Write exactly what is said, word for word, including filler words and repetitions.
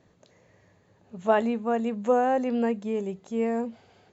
вали вали валим на гелике